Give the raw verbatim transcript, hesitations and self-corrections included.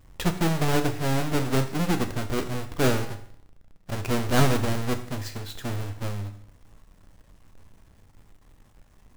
took him by the hand and went into the temple and prayed, and came down again with Theseus to him home.